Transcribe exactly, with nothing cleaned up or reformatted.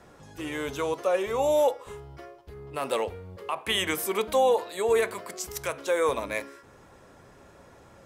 っていう状態をなんだろうアピールするとようやく口使っちゃうようなね